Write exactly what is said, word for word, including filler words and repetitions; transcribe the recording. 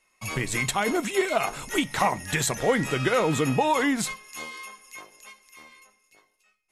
Busy time of year. We can't disappoint the girls and boys.